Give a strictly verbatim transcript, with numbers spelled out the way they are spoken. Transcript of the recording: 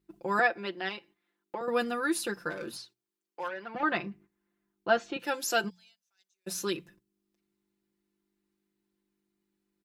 or at midnight, or when the rooster crows, or in the morning, lest he come suddenly and find you asleep.